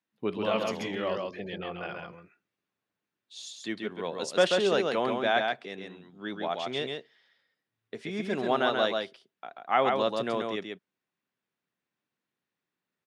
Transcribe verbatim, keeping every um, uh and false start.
Would love, love to get your all's opinion on that one. one. Stupid, Stupid role, especially, especially like going, going back and rewatching it. it. If you, if you even want to, like, I would, I would love, love to know what the